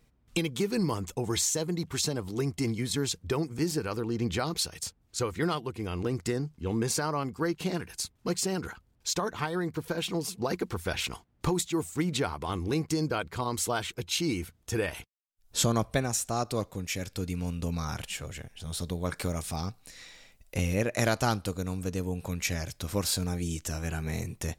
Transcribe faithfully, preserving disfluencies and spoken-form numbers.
In a given month, over seventy percent of LinkedIn users don't visit other leading job sites. So if you're not looking on LinkedIn, you'll miss out on great candidates like Sandra. Start hiring professionals like a professional. Post your free job on linkedin dot com slash achieve today. Sono appena stato al concerto di Mondo Marcio, cioè sono stato qualche ora fa. E era tanto che non vedevo un concerto, forse una vita veramente.